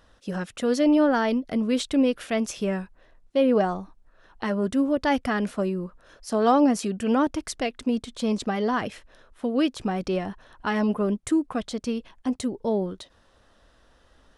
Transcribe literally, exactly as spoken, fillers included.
You have chosen your line and wish to make friends here. Very well. I will do what I can for you, so long as you do not expect me to change my life, for which, my dear, I am grown too crotchety and too old."